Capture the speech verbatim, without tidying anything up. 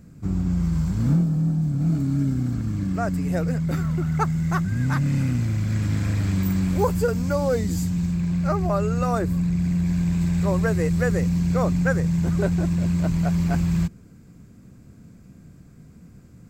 Bloody hell. What a noise. Oh my life. Go on, rev it, rev it. Go on, rev it.